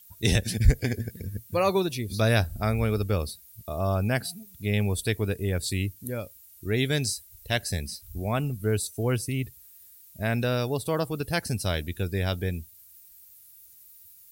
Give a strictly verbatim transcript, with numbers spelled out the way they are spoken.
Yeah. But I'll go with the Chiefs. But yeah, I'm going with the Bills. Uh, next game, we'll stick with the A F C. Yeah. Ravens, Texans. One versus four seed. And uh, we'll start off with the Texans side because they have been